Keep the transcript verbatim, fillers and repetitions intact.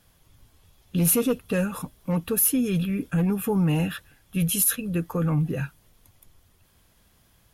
Les électeurs ont aussi élu un nouveau maire du district de Columbia.